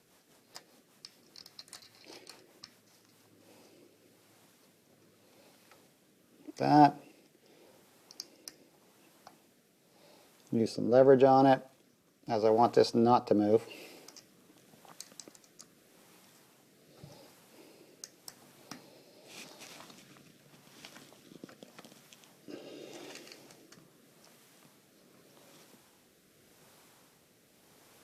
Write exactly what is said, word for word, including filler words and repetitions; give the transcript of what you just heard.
That. Use some leverage on it, as I want this not to move.